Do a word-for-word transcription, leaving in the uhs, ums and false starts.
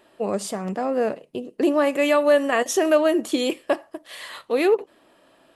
我想到了一另外一个要问男生的问题，我又